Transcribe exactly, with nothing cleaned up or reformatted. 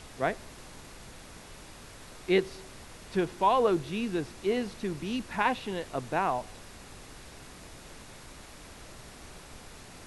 right? It's to follow Jesus is to be passionate about